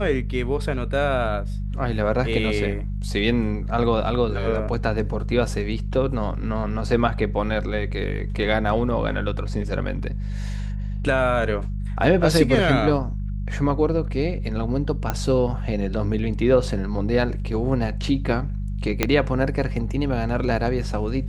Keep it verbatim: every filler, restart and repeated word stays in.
el que vos anotás. Ay, la verdad es que no sé. eh, Si bien algo, algo de de la- apuestas deportivas he visto, no, no, no sé más que ponerle que, que gana uno o gana el otro, sinceramente. claro. A mí me pasa que, Así que por nada. ejemplo, yo me acuerdo que en algún momento pasó en el dos mil veintidós, en el Mundial, que hubo una chica que quería poner que Argentina iba a ganar la Arabia Saudita.